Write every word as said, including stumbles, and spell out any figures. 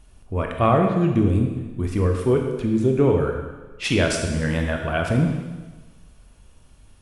"What are you doing with your foot through the door?" she asked the marionette, laughing.